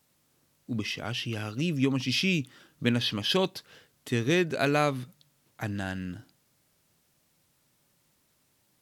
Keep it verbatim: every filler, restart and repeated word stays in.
ובשעה שיעריב יום השישי בין השמשות, תרד עליו ענן.